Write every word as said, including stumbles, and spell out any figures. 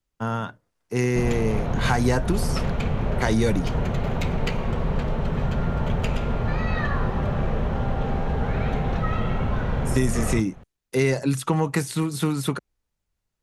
eh, Hayatus Kaiori. Sí, sí, sí. Eh, es como que su, su, su